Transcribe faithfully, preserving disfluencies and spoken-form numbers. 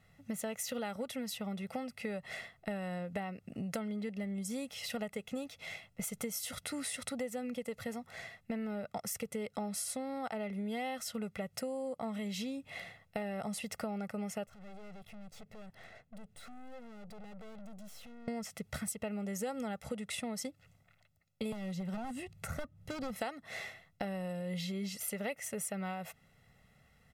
Mais c'est vrai que sur la route, je me suis rendu compte que euh, bah, dans le milieu de la musique, sur la technique, bah, c'était surtout, surtout des hommes qui étaient présents. Même euh, ce qui était en son, à la lumière, sur le plateau, en régie. Euh, ensuite, quand on a commencé à travailler avec une équipe de tours, de labels, d'édition, c'était principalement des hommes, dans la production aussi. Et euh, j'ai vraiment vu très peu de femmes. Euh, j'ai, c'est vrai que ça, ça m'a